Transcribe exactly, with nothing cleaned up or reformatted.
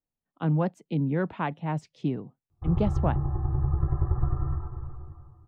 on what's in your podcast queue. And guess what?